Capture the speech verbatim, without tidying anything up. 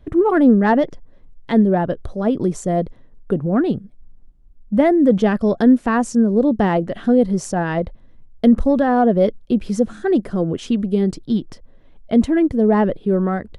"Good morning, Rabbit." And the rabbit politely said, "Good morning." Then the jackal unfastened the little bag that hung at his side and pulled out of it a piece of honeycomb which he began to eat. And turning to the rabbit, he remarked,